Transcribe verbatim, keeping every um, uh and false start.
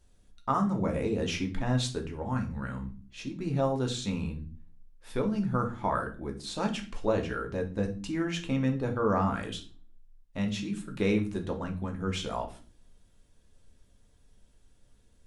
On the way, as she passed the drawing room, she beheld a scene filling her heart with such pleasure that the tears came into her eyes, and she forgave the delinquent herself.